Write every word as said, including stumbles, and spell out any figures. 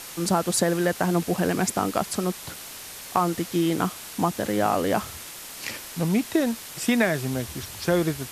On saatu selville, että hän on puhelimestaan katsonut anti-Kiina-materiaalia. No miten sinä esimerkiksi, kun sä yrität